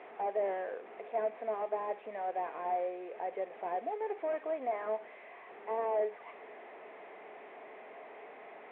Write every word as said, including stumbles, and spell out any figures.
other accounts and all that, you know, that I identify more metaphorically now as